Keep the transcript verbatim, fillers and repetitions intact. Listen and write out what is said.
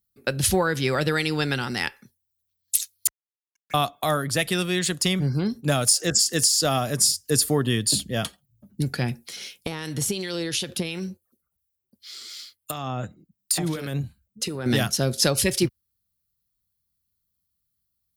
the four of you, are there any women on that? Uh, our executive leadership team? Mm-hmm. No, it's, it's, it's, uh, it's, it's four dudes. Yeah. Okay. And the senior leadership team? Uh, two Actually, women. Two women. Yeah. So, so fifty